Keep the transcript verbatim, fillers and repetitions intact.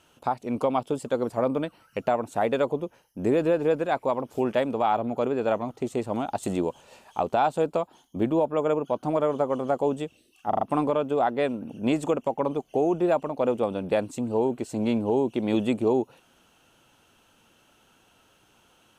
fast income आसुँ से छाड़ू नहीं एटा आप साइड रखु धीरे धीरे धीरे धीरे आपको फुल टाइम दबा आरंभ करेंगे जैसे आप ठीक से समय आसीज आ सहित वीडियो अपलोड कर प्रथम कथा कहूँ आपणकर जो आगे निज गोटे पकड़ू कौटी आप चाहते डांसिंग हो कि सिंगिंग हो कि म्यूजिक हो